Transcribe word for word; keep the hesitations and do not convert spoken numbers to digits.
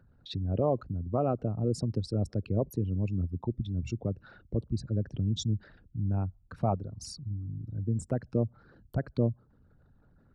czyli na rok, na dwa lata, ale są też teraz takie opcje, że można wykupić na przykład podpis elektroniczny na kwadrans. Więc tak to, tak to